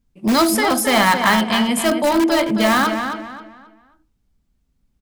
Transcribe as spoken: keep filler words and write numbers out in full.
No sé, o sea, en en ese punto ya